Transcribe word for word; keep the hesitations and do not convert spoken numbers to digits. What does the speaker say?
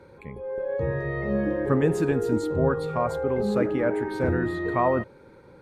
From incidents in sports, hospitals, psychiatric centers, college